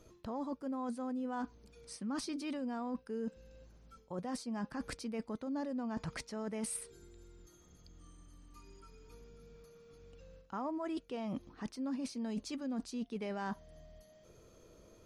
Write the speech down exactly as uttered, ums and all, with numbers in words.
東北のお雑煮はすまし汁が多く、お出汁が各地で異なるのが特徴です。青森県八戸市の一部の地域では、